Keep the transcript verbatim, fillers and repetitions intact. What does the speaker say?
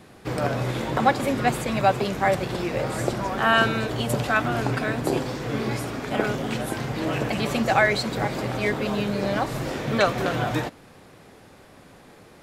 And what do you think the best thing about being part of the E U is? Um, ease of travel and currency. General ease. And do you think the Irish interact with the European Union enough? No, no, no.